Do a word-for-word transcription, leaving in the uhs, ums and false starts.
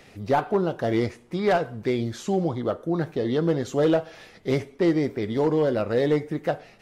Ya con la carestía de insumos y vacunas que había en Venezuela, este deterioro de la red eléctrica